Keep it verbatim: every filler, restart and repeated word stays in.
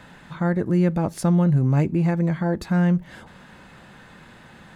heartedly about someone who might be having a hard time,